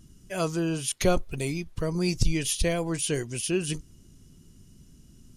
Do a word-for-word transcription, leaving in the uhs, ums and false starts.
Others company Prometheus Tower Services